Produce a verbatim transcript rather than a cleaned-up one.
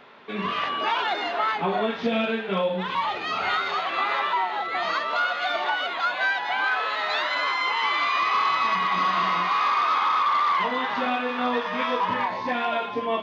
I want y'all to know I want y'all to know, give a big shout out to my